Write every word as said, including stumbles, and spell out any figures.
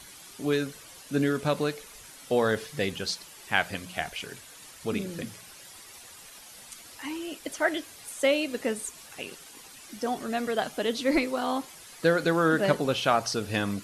with the New Republic, or if they just have him captured. What do you mm. think? I it's hard to say because I don't remember that footage very well. There, there were but... a couple of shots of him